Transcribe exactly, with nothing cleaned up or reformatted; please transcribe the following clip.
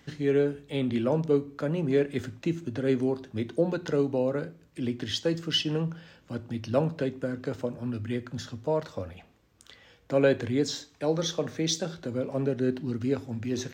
en die landbou kan nie meer effektief bedryf word met onbetroubare elektrisiteitsvoorsiening wat met lang tydperke van onderbrekings gepaard gaan nie. Talle het reeds elders gaan vestig, terwyl ander dit oorweeg om besig